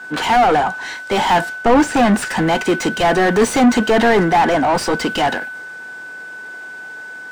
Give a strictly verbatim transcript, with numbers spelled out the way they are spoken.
in parallel. They have both ends connected together, this end together and that end also together.